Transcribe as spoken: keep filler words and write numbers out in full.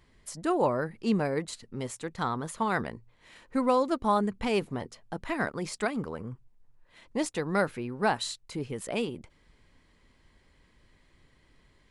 door emerged Mister Thomas Harmon, who rolled upon the pavement, apparently strangling. Mister Murphy rushed to his aid.